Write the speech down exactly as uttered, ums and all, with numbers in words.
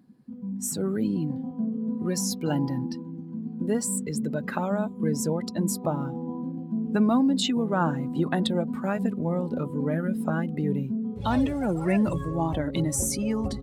Serene, resplendent. This is the Bacara Resort and Spa. The moment you arrive, you enter a private world of rarefied beauty. Under a ring of water in a sealed,